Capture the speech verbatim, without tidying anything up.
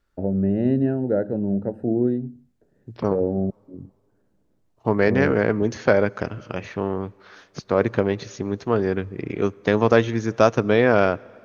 A Romênia é um lugar que eu nunca fui. Então, Então, Romênia eu- é é muito fera, cara. Acho um- historicamente assim muito maneiro. E eu tenho vontade de visitar também a